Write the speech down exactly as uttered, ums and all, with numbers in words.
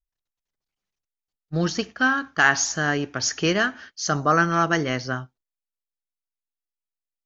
Música, caça i pesquera s'envolen a la vellesa.